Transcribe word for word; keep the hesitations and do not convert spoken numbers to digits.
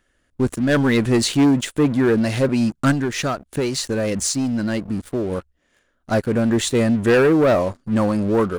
with the memory of his huge figure and the heavy, undershot face that I had seen the night before, I could understand very well, knowing Wardrop.